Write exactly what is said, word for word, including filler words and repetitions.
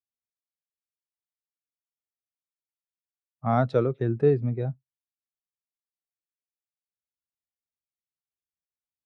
हाँ, चलो खेलते हैं इसमें क्या?